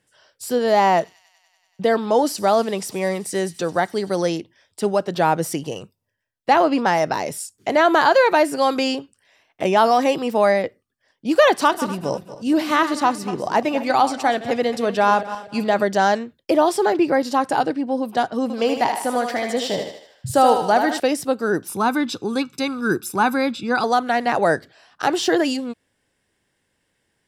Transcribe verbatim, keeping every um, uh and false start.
so that their most relevant experiences directly relate to what the job is seeking. That would be my advice. And now my other advice is going to be, and y'all going to hate me for it, you got to talk to people. You have to talk to people. I think if you're also trying to pivot into a job you've never done, it also might be great to talk to other people who've done, who've made that similar transition. So leverage Facebook groups, leverage LinkedIn groups, leverage your alumni network. I'm sure that you can